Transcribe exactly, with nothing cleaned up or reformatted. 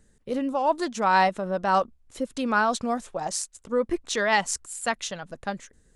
It involved a drive of about fifty miles northwest through a picturesque section of the country.